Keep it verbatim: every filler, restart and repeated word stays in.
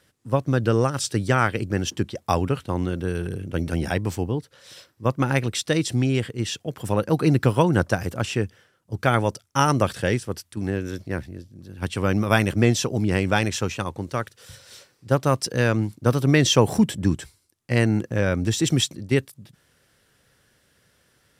Wat me de laatste jaren, ik ben een stukje ouder dan, de, dan, dan jij bijvoorbeeld. Wat me eigenlijk steeds meer is opgevallen, ook in de coronatijd. Als je elkaar wat aandacht geeft, wat toen ja, had je weinig mensen om je heen, weinig sociaal contact. Dat dat, um, dat het een mens zo goed doet. En um, dus het is mis, dit...